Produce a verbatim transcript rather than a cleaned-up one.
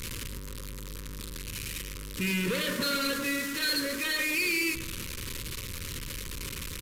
तेरे बाद चल गई